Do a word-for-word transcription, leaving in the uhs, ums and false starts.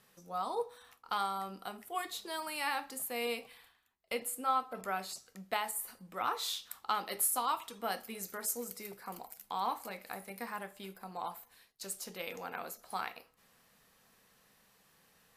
as well. Um, unfortunately, I have to say it's not the brush best brush. Um, it's soft, but these bristles do come off. Like, I think I had a few come off just today when I was applying.